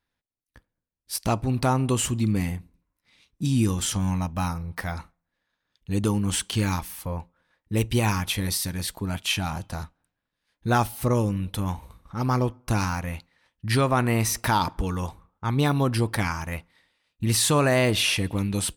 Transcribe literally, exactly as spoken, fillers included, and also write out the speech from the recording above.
Sta puntando su di me. Io sono la banca. Le do uno schiaffo. Le piace essere sculacciata. La affronto. Ama lottare. Giovane scapolo. Amiamo giocare. Il sole esce quando